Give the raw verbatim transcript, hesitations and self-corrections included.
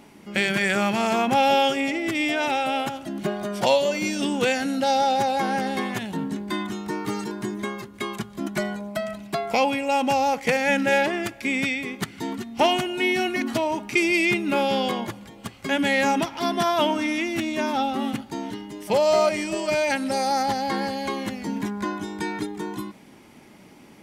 Baby, I'm a Maria for you and I. Kawila makeneki, honi oni kokino. Baby, I'm a Maria for you and I.